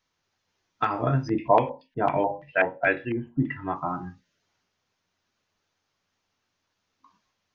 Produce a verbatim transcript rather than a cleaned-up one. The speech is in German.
Aber sie braucht ja auch gleichaltrige Spielkameraden.